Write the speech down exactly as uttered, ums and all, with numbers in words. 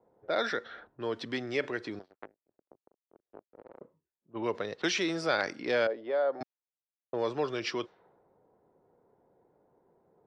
этаже, но тебе не противно. Другое понятие. Короче, я не знаю, я, я возможно, чего-то